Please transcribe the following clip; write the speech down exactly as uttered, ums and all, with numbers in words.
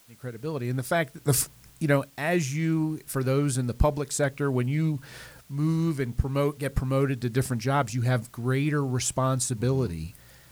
any credibility. And the fact that, the you know, as you, for those in the public sector, when you move and promote, get promoted to different jobs, you have greater responsibility